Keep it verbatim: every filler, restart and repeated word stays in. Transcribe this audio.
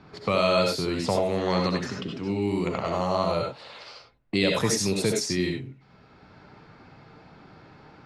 se passe, euh, ils s'en vont euh, dans les trucs et tout. Voilà, euh. Et après saison sept, c'est